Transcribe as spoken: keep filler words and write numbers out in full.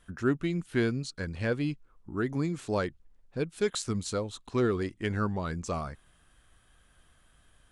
drooping fins and heavy, wriggling flight had fixed themselves clearly in her mind's eye.